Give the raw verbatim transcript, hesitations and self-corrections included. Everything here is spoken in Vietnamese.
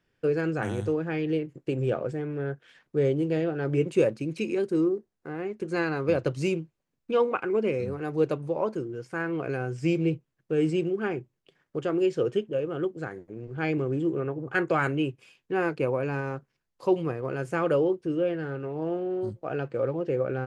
Thời gian rảnh thì À, tôi hay lên tìm hiểu xem ờ, về những cái gọi là biến chuyển chính trị các thứ. Đấy, thực ra là với cả tập gym. Nhưng ông bạn có thể ừ, gọi là vừa tập võ thử sang gọi là gym đi. Về gym cũng hay. Một trong những cái sở thích đấy mà lúc rảnh hay mà ví dụ là nó cũng an toàn đi. Là kiểu gọi là không phải gọi là giao đấu các thứ hay là nó ừ, gọi là kiểu nó có thể gọi là